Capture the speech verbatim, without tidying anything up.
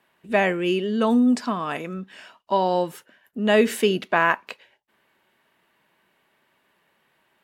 very long time of no feedback,